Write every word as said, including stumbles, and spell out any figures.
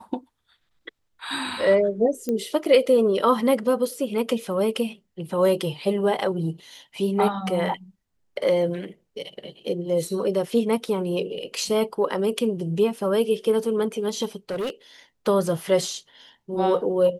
آه، بس مش فاكرة ايه تاني. اه هناك بقى بصي، هناك الفواكه الفواكه حلوة قوي. في هناك اه. آم، اللي اسمه ايه ده، في هناك يعني اكشاك واماكن بتبيع فواكه كده طول ما انت ماشية في الطريق، طازة فريش. و... اه.